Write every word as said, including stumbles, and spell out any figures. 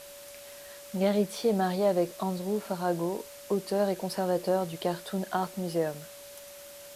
Garrity est marié avec Andrew Farago, auteur et conservateur du Cartoon Art Museum.